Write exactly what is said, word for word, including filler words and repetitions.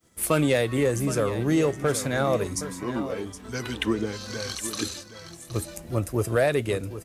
funny ideas. These are real personalities. Ooh, I never do that. With, with, with Radigan.